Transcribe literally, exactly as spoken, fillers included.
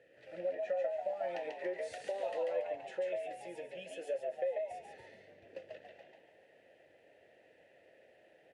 I'm going to try to find a good spot where I can trace and see the pieces of her face.